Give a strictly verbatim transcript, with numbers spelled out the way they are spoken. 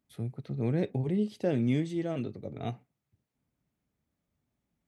そういうことで、俺、俺行きたいのニュージーランドとかだな。